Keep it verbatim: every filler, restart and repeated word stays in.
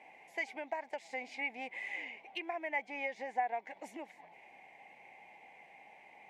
Jesteśmy bardzo szczęśliwi i mamy nadzieję, że za rok znów